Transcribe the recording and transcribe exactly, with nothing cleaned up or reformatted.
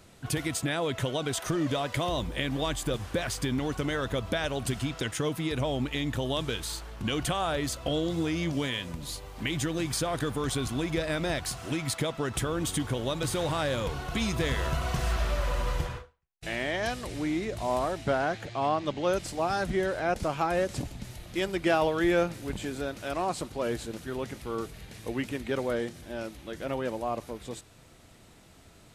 Tickets now at Columbus Crew dot com and watch the best in North America battle to keep the trophy at home in Columbus. No ties, only wins. Major League Soccer versus Liga M X. Leagues Cup returns to Columbus, Ohio. Be there. And we are back on the Blitz live here at the Hyatt in the Galleria, which is an, an awesome place. And if you're looking for a weekend getaway, and like I know we have a lot of folks listening